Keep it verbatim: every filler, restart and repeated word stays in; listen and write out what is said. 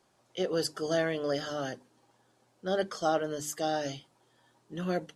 It was glaringly hot. Not a cloud in the sky, nor a